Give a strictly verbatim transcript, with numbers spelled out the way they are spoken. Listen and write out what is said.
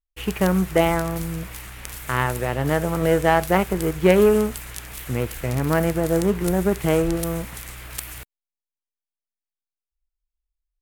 She comes down. I've got another one lives out back of the jail. She makes her money by the wiggle of her tail.